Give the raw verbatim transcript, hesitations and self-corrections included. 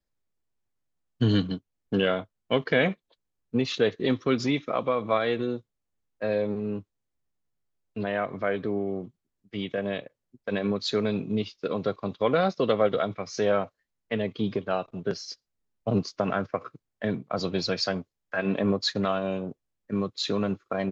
Mhm. Ja, okay. Nicht schlecht. Impulsiv, aber weil, ähm, naja, weil du wie deine, deine Emotionen nicht unter Kontrolle hast oder weil du einfach sehr energiegeladen bist und dann einfach, ähm, also wie soll ich sagen, deinen emotionalen, emotionenfreien